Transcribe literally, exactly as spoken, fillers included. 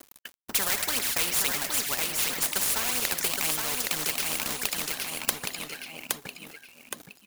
Directly facing its waist is the side of the angle indicating, indicating, indicating, indicating, indicating.